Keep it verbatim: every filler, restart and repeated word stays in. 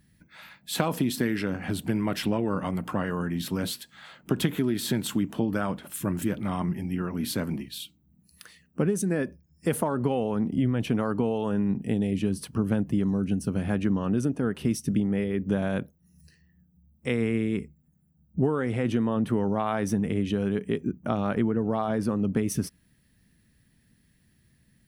Southeast Asia has been much lower on the priorities list, particularly since we pulled out from Vietnam in the early seventies. But isn't it, if our goal, and you mentioned our goal in, in Asia is to prevent the emergence of a hegemon, isn't there a case to be made that a were a hegemon to arise in Asia, it, uh, it would arise on the basis